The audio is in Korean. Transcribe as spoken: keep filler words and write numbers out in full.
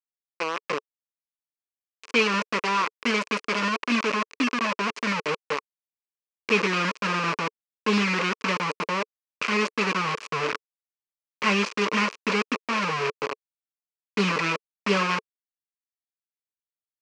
제 용사가 블레셋 사람의 함대를 충돌하고 전화했고 게들레온 전문가 우물물에 들어가서 다윗에게로 왔으며 다윗이 마스기를 기뻐하였고 이 물을 여호와